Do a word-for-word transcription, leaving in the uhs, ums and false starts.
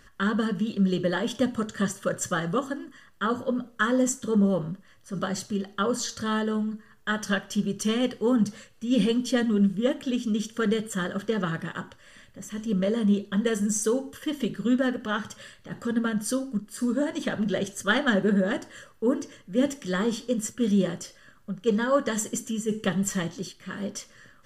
Aber wie im Lebe leichter Podcast vor zwei Wochen auch um alles drumherum, zum Beispiel Ausstrahlung, Attraktivität und die hängt ja nun wirklich nicht von der Zahl auf der Waage ab. Das hat die Melanie Anderson so pfiffig rübergebracht, da konnte man so gut zuhören, ich habe ihn gleich zweimal gehört und wird gleich inspiriert. Und genau das ist diese Ganzheitlichkeit.